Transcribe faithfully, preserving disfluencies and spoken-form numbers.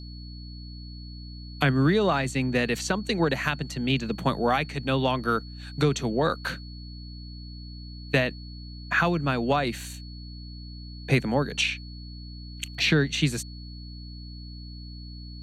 I'm realizing that if something were to happen to me to the point where I could no longer go to work, that how would my wife pay the mortgage? Sure, she's a